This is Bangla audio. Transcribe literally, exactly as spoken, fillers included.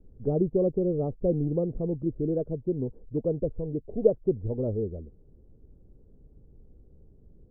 গাড়ি চলাচলের রাস্তায় নির্মাণ সামগ্রী ফেলে রাখার জন্য দোকানটার সঙ্গে খুব একচোট ঝগড়া হয়ে গেল।